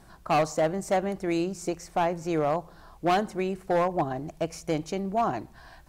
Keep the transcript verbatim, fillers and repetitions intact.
Call seven seven three, six five zero, one three four one, extension one.